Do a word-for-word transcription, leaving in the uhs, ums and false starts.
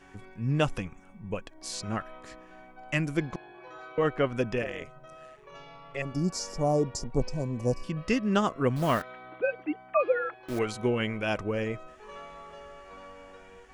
nothing but snark, and the work of the day. And each tried to pretend that he did not remark that the other was going that way.